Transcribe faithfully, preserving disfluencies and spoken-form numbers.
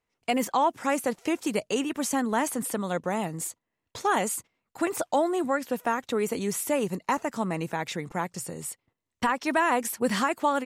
And is all priced at fifty to eighty percent less than similar brands. Plus, Quince only works with factories that use safe and ethical manufacturing practices. Pack your bags with high-quality